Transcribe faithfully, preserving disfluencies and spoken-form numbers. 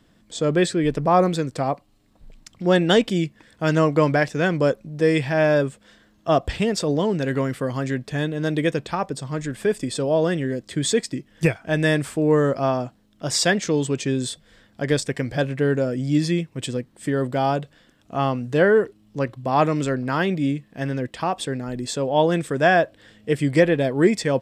So basically you get the bottoms and the top. When Nike, I know I'm going back to them, but they have uh, pants alone that are going for one hundred ten, and then to get the top, it's one hundred fifty. So all in, you're at two hundred sixty. Yeah. And then for uh, Essentials, which is, I guess, the competitor to Yeezy, which is like Fear of God, um, their like bottoms are ninety, and then their tops are ninety. So all in for that, if you get it at retail,